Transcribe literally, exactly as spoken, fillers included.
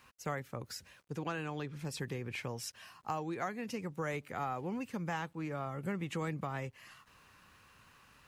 Sorry, folks, with the one and only Professor David Schultz. Uh, we are going to take a break. Uh, when we come back, we are going to be joined by